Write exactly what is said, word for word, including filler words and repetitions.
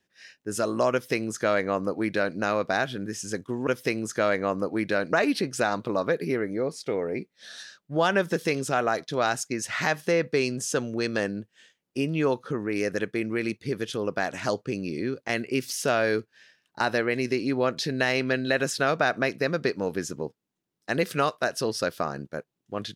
There's a lot of things going on that we don't know about, and this is a group of things going on that we don't. Great example of it, hearing your story. One of the things I like to ask is, have there been some women in your career that have been really pivotal about helping you? And if so, are there any that you want to name and let us know about, make them a bit more visible? And if not, that's also fine, but wanted